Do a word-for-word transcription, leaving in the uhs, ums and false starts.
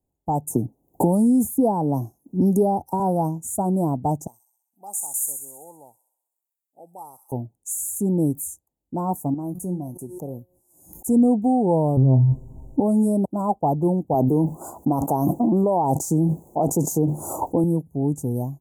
Pati ka onyeisiala ndị agha Sani Abacha gbasasịrị ụlọ ọgbakọ Senate n'afọ nineteen ninety-three, Tinubu ghọrọ onye na-akwado nkwado maka nlọghachi ọchịchị onye kwuo uche ya.